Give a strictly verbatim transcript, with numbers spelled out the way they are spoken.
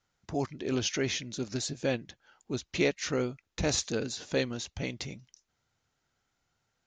Important illustrations of this event was Pietro Testa's famous painting.